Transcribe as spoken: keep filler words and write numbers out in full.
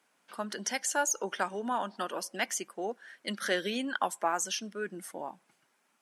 Kommt in Texas, Oklahoma und Nordost-Mexiko in Prairien auf basischen Böden vor.